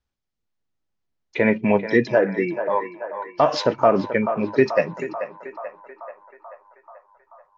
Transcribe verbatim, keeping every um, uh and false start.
كانت مدتها قد ايه؟ اه، اقصر حرب كانت مدتها قد ايه؟